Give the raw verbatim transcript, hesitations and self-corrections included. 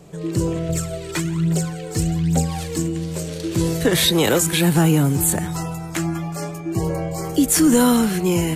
Pysznie rozgrzewające. I cudownie.